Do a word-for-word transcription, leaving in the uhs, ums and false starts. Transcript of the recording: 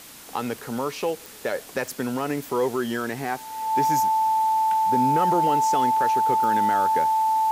on the commercial that, that's been running for over a year and a half. This is the number one selling pressure cooker in America.